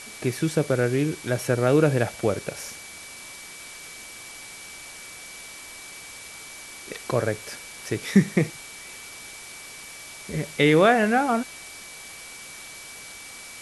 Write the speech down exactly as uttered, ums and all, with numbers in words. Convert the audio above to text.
que se usa para abrir las cerraduras de las puertas. Correcto, sí. Y bueno, no,